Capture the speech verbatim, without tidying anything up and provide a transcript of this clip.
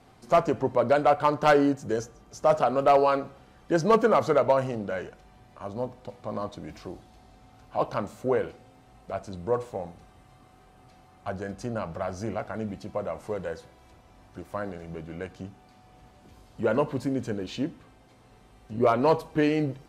start a propaganda, counter it, then start another one. There's nothing I've said about him that has not turned out to be true. How can fuel that is brought from Argentina, Brazil, how can it be cheaper than fuel that is refined in Ibeju Lekki? You are not putting it in a ship. You are not paying